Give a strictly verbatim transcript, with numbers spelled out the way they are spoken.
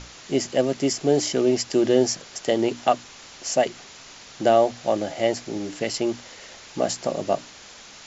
its advertisement showing students standing upside down on a hands refreshing much talked about